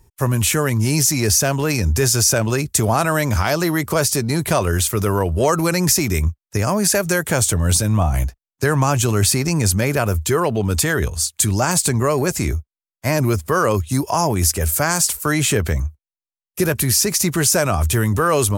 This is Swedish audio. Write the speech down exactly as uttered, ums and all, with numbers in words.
From ensuring easy assembly and disassembly to honoring highly requested new colors for their award-winning seating, they always have their customers in mind. Their modular seating is made out of durable materials to last and grow with you. And with Burrow, you always get fast, free shipping. Get up to sixty percent off during Burrow's